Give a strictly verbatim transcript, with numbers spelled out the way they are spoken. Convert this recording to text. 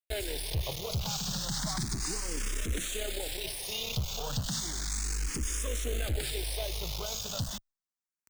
of what's happening across the globe and share what we see or hear. Social networking sites have granted us